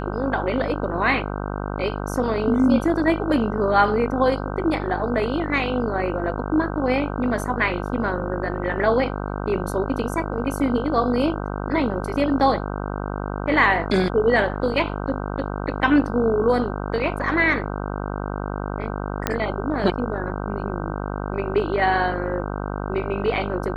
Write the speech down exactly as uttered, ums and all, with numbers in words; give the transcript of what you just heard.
cũng động đến lợi ích của nó ấy. Đấy, xong rồi ừ. ngày trước tôi thấy cũng bình thường thì thôi, tiếp nhận là ông đấy hai người gọi là có khúc mắc thôi ấy. Nhưng mà sau này khi mà dần dần làm lâu ấy thì một số cái chính sách, những cái suy nghĩ của ông ấy nó ảnh hưởng trực tiếp đến tôi. Thế là ừ. từ bây giờ là tôi ghét, tôi, tôi, tôi căm thù luôn, tôi ghét dã man. Thế là đúng là khi mà mình mình bị uh, mình mình bị ảnh hưởng trực